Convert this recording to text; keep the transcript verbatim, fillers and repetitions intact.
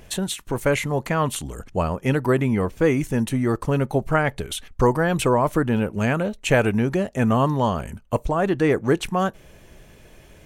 licensed professional counselor while integrating your faith into your clinical practice. Programs are offered in Atlanta, Chattanooga, and online. Apply today at Richmont.